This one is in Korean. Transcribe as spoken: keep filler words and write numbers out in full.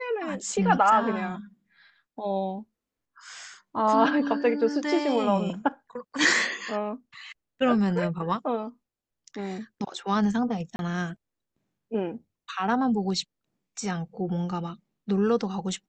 아, 때는 티가 나, 진짜. 그냥. 어. 아, 갑자기 좀 수치심 올라온다. 근데, 그- 어, 그러면은 봐봐. 어, 응, 너가 좋아하는 상대가 있잖아. 응. 바라만 보고 싶지 않고 뭔가 막 놀러도 가고 싶고